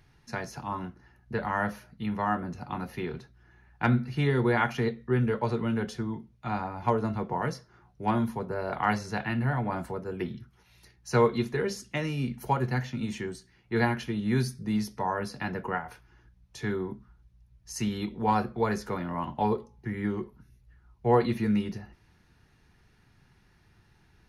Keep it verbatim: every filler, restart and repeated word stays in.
sites on the R F environment on the field. And here we actually render also render two uh, horizontal bars, one for the R S S I enter and one for the leave. So if there's any fault detection issues, you can actually use these bars and the graph to see what what is going wrong, or do you, or if you need